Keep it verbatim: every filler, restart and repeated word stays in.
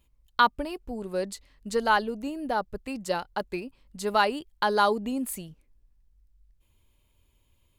ਆਪਣੇ ਪੂਰਵਜ ਜਲਾਲੂਦੀਨ ਦਾ ਭਤੀਜਾ ਅਤੇ ਜਵਾਈ ਅਲਾਊਦੀਨ ਸੀ।